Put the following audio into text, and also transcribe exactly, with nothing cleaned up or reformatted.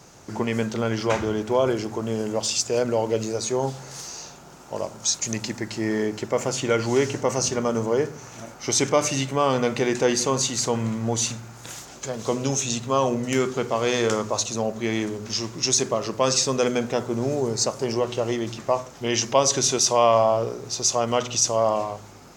Je connais maintenant les joueurs de l'Étoile et je connais leur système, leur organisation. Voilà. C'est une équipe qui n'est qui est pas facile à jouer, qui n'est pas facile à manœuvrer. Je ne sais pas physiquement dans quel état ils sont, s'ils sont aussi enfin, comme nous physiquement ou mieux préparés euh, parce qu'ils ont repris. Je ne sais pas, je pense qu'ils sont dans le même cas que nous, euh, certains joueurs qui arrivent et qui partent. Mais je pense que ce sera, ce sera un match qui sera